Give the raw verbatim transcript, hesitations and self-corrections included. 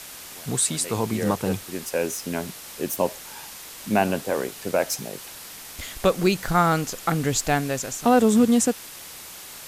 Musí z toho být zmatený. Ale rozhodně se